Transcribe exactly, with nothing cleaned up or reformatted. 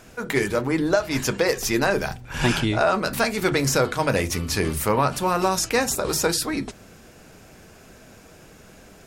Good, and we love you to bits, you know that. Thank you. Um, thank you for being so accommodating too for to our last guest. That was so sweet.